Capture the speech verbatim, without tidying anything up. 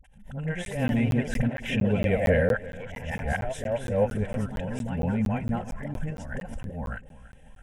Understanding his connection with the affair, she asked herself if her testimony might not prove his death warrant.